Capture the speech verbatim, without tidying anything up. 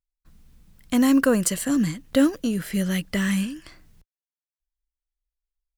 And I'm going to film it. Don't you feel like dying?